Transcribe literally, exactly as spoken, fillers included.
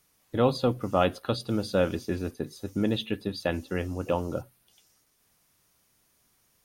It also provides customer services at its administrative centre in Wodonga.